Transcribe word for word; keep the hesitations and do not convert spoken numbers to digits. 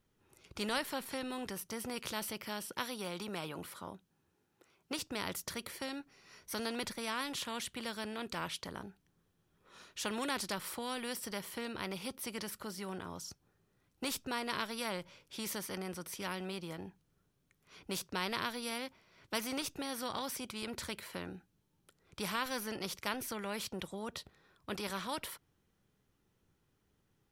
Die Neuverfilmung des Disney-Klassikers Ariel, die Meerjungfrau. Nicht mehr als Trickfilm, sondern mit realen Schauspielerinnen und Darstellern. Schon Monate davor löste der Film eine hitzige Diskussion aus. Nicht meine Ariel, hieß es in den sozialen Medien. Nicht meine Ariel, weil sie nicht mehr so aussieht wie im Trickfilm. Die Haare sind nicht ganz so leuchtend rot und ihre Haut